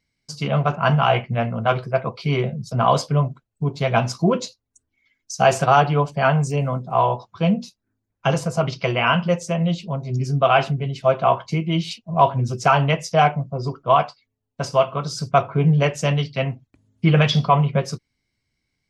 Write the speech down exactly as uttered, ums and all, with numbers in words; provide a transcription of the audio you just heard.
dir irgendwas aneignen. Und da habe ich gesagt, okay, so eine Ausbildung tut ja ganz gut. Das heißt Radio, Fernsehen und auch Print. Alles das habe ich gelernt letztendlich. Und in diesen Bereichen bin ich heute auch tätig, auch in den sozialen Netzwerken, versucht dort das Wort Gottes zu verkünden letztendlich. Denn viele Menschen kommen nicht mehr zu